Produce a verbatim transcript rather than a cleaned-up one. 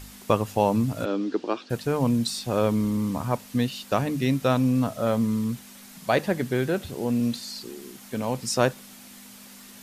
Form ähm, gebracht hätte und ähm, habe mich dahingehend dann ähm, weitergebildet und genau die Zeit